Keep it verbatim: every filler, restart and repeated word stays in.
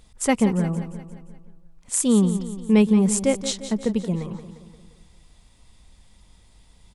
Second row. Seamed, making a stitch at the beginning.